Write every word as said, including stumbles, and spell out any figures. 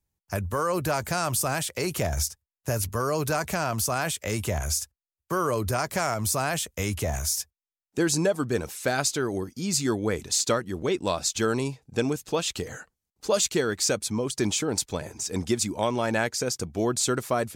at burrow.com slash ACAST. That's burrow.com slash ACAST. burrow.com slash ACAST. There's never been a faster or easier way to start your weight loss journey than with PlushCare. PlushCare accepts most insurance plans and gives you online access to board-certified